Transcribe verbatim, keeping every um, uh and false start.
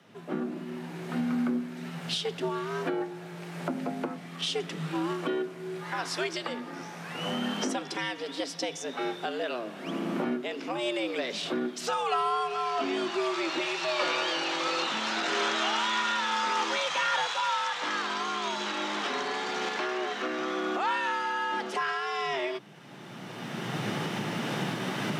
Chez toi, chez toi. How sweet it is. Sometimes it just takes a, a little, in plain English. So long, all you groovy people. Oh, we gotta go now. Oh, time.